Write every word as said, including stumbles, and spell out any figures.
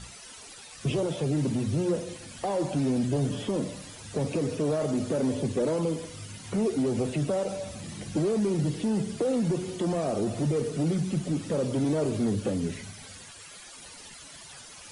Jonas Savimbi dizia, alto e em bom som, com aquele seu ar de eterno super-homem, que, e eu vou citar, o homem de sim tem de tomar o poder político para dominar os montanhos.